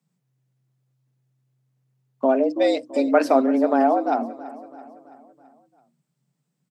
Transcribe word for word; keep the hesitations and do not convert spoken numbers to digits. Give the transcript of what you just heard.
College में एक बार स्वामी निगम आया हुआ था।